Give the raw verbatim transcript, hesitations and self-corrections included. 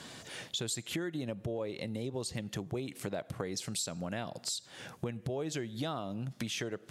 So security in a boy enables him to wait for that praise from someone else. When boys are young, be sure to